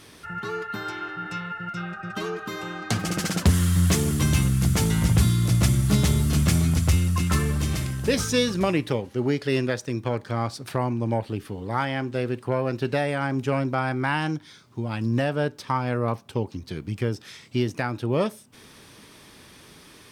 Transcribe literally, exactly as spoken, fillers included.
This is Money Talk, the weekly investing podcast from The Motley Fool. I am David Kuo, and today I'm joined by a man who I never tire of talking to because he is down to earth,